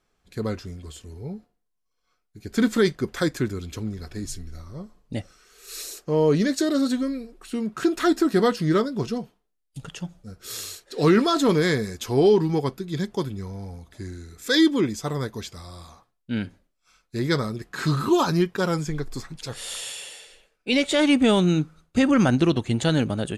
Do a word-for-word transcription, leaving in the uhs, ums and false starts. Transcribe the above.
개발 중인 것으로 이렇게 트리플 A급 타이틀들은 정리가 돼 있습니다. 네. 어, 이넥젤에서 지금 좀 큰 타이틀 개발 중이라는 거죠. 그렇죠. 네. 얼마 전에 저 루머가 뜨긴 했거든요. 그 페이블이 살아날 것이다. 음. 얘기가 나왔는데 그거 아닐까라는 생각도 살짝. 이넥젤이면 페이블 만들어도 괜찮을 만하죠.